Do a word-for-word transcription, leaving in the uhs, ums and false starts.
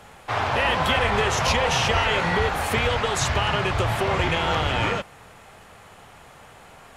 And getting this just shy of midfield, they'll spot it at the forty-nine.